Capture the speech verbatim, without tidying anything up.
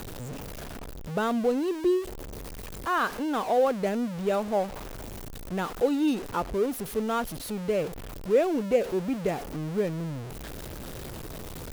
Bambɔni bi a na ɔwɔ dɛm bea hɔ na oyii apolisifo no ato so dɛ woehu dɛ obi da nwura no mu.